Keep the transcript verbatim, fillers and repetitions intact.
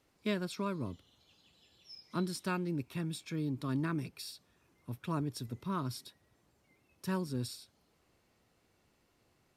Yeah, that's right, Rob. Understanding the chemistry and dynamics of climates of the past tells us